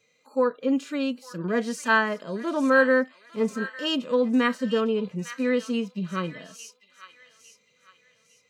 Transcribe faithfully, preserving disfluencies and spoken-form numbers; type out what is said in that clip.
court intrigue, some regicide, a little murder, and some age-old Macedonian conspiracies behind us.